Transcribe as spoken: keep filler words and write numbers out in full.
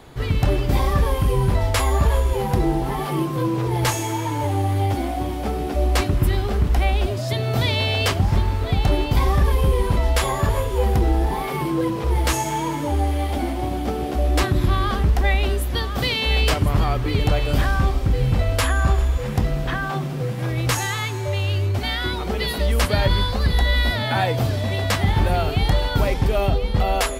Wake up, up,